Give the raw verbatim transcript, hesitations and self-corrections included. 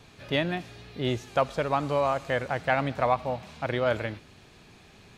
tiene y está observando a que, a que haga mi trabajo arriba del ring.